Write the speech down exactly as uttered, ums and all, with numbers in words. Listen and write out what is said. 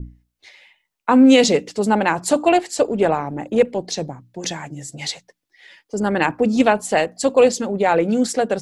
A měřit, to znamená, cokoliv, co uděláme, je potřeba pořádně změřit. To znamená podívat se, cokoliv jsme udělali, newsletter